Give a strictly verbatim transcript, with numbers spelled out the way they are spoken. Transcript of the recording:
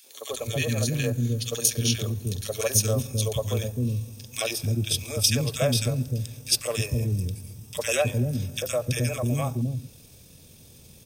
какое-то мгновение развития что-то совершил. Как говорится в заупокойной молитве. То есть мы все нуждаемся в исправлении. Покаяние – это перемена ума.